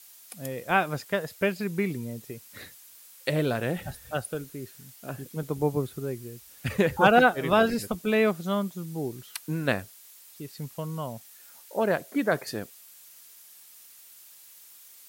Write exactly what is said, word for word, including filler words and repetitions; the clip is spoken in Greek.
Ε, α, βασικά, Spurs rebuilding, έτσι. Έλα ρε. Ας, ας το ελπίσουμε. Με τον Popovich που δεν ξέρει. Άρα βάζεις στο playoff zone τους Bulls. Ναι. Και συμφωνώ. Ωραία, κοίταξε.